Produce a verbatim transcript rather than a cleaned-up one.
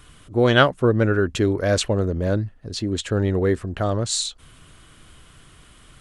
"Going out for a minute or two?" asked one of the men, as he was turning away from Thomas.